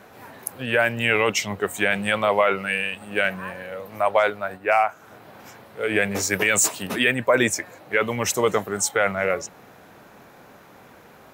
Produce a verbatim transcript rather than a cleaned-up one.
Я не Родченков, я не Навальный, я не Навальная, я не Зеленский, я не политик. Я думаю, что в этом принципиальная разница.